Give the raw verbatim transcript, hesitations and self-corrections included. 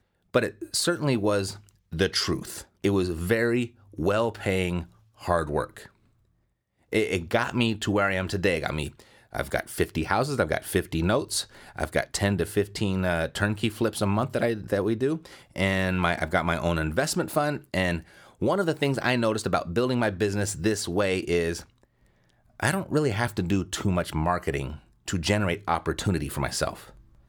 But it certainly was the truth. It was very well-paying hard work. It, it got me to where I am today. It got me, I've got fifty houses. I've got fifty notes. I've got ten to fifteen uh, turnkey flips a month that I that we do. And my I've got my own investment fund. And one of the things I noticed about building my business this way is I don't really have to do too much marketing to generate opportunity for myself.